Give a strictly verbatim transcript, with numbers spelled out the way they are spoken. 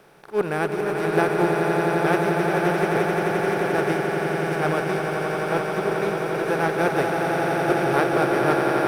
को नादिना जिल्लाको नादिना नजिकै नदी छामती र तुर्नी योजना गर्दै दुई भागमा विभाग